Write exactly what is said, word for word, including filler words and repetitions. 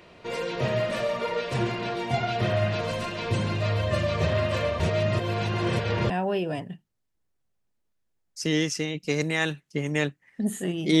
Ah, uy, bueno. Sí, sí, qué genial, qué genial. Sí.